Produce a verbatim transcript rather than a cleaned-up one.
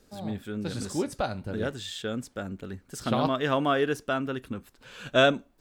Das ist meine Freundin. Das ist ein gutes Bändeli. Ja, das ist ein schönes Bändeli. Das kann ich, mal, ich habe mal ihr Bändeli geknüpft. Ähm,